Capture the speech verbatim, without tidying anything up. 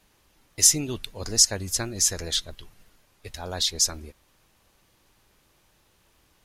Ezin dut ordezkaritzan ezer eskatu, eta halaxe esan diat.